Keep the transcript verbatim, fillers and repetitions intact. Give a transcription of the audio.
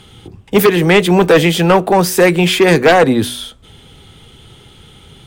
Infelizmente, muita gente não consegue enxergar isso.